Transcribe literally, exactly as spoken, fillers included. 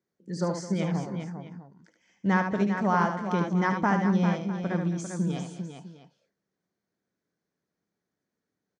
so snehom. Napríklad, keď napadne prvý sneh.